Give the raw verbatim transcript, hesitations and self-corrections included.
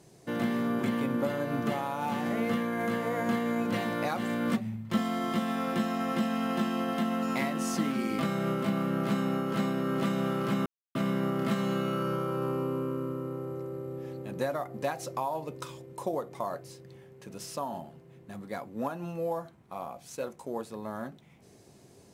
We can burn brighter than F and C. Now that are, that's all the chord parts to the song. Now we've got one more uh, set of chords to learn.